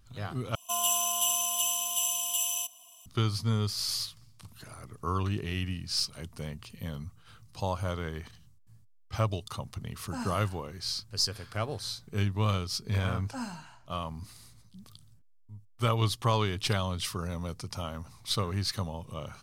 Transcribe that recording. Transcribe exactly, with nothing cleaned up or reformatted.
Yeah. Uh, business, God, early eighties, I think. And Paul had a pebble company for ah. driveways. Pacific Pebbles. It was. Yeah. And um, that was probably a challenge for him at the time. So he's come a,